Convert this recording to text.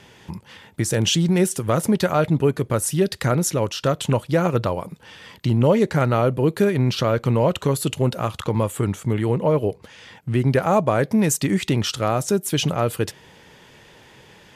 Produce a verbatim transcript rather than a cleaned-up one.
Bis entschieden ist, was mit der alten Brücke passiert, kann es laut Stadt noch Jahre dauern. Die neue Kanalbrücke in Schalke Nord kostet rund acht Komma fünf Millionen Euro. Wegen der Arbeiten ist die Üchtingstraße zwischen Alfred